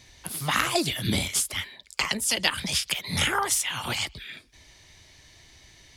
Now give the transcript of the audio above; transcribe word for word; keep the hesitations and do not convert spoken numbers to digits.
Weil du Mist, dann kannst du doch nicht genauso rappen.